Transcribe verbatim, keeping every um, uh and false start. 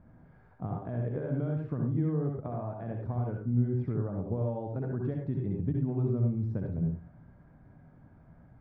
Uh, and it emerged from Europe, uh, and it kind of moved through around the world, and it rejected individualism, sentiment,